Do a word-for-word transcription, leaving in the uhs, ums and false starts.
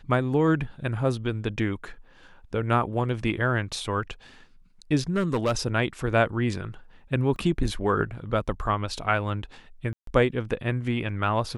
My lord and husband the Duke, though not one of the errant sort, is none the less a knight for that reason, and will keep his word about the promised island in spite of the envy and malice of